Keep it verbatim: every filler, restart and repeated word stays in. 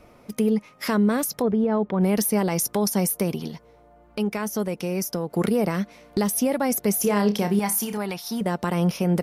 jamás podía oponerse a la esposa estéril. En caso de que esto ocurriera, la sierva especial que había sido elegida para engendrar